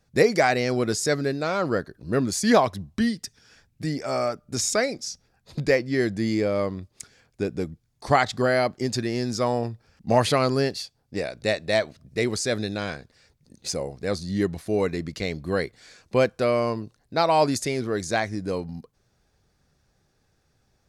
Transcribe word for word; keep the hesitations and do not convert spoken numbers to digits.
They got in with a seven and nine record. Remember, the Seahawks beat the uh, the Saints that year. The um, the the crotch grab into the end zone, Marshawn Lynch. Yeah, that that they were seven and nine. So that was the year before they became great. But um, not all these teams were exactly the